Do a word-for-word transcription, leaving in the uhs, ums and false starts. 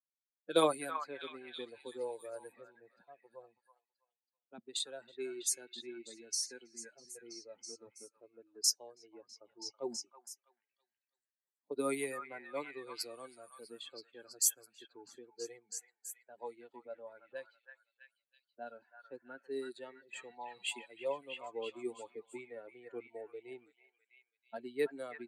إلهي انصرني بالهدى والهمني حقا رب اشرح لي صدري ويسر لي امری واحلل عقدة من لسانی یفقهوا قولی. خدای منان رو هزاران مرتبه شاکر هستم که توفیق داریم دقایقی ولو اندک در خدمت جمع شما شیعیان و موالی و محبین امیرالمؤمنین علی بن ابی